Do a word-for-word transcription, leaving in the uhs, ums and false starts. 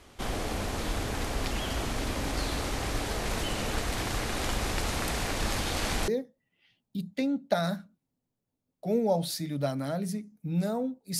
E tentar, com o auxílio da análise, não